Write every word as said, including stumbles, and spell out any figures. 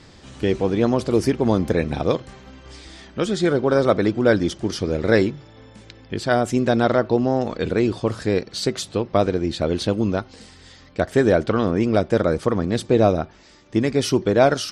que podríamos traducir como entrenador. No sé si recuerdas la película El discurso del rey. Esa cinta narra cómo el rey Jorge sexto, padre de Isabel segunda, que accede al trono de Inglaterra de forma inesperada, tiene que superar